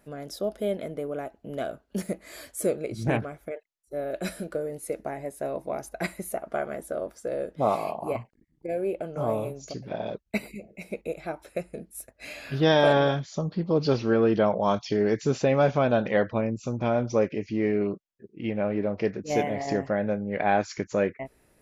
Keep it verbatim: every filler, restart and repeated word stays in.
mind swapping, and they were like, no. So literally yeah. my friend had to go and sit by herself whilst I sat by myself. So Aww. yeah, very annoying. Oh, it's too bad. It happens. Yeah, but some people just really don't want to. It's the same I find on airplanes sometimes. Like if you, you know, you don't get to sit next to your yeah, friend and you ask, it's like,